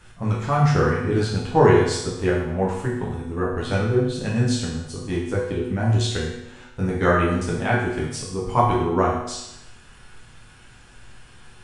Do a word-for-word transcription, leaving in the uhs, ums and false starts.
On the contrary, it is notorious that they are more frequently the representatives and instruments of the executive magistrate than the guardians and advocates of the popular rights.